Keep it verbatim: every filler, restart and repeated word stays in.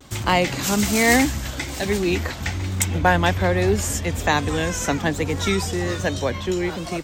I come here every week, buy my produce. It's fabulous. Sometimes I get juices. I've bought jewelry from people.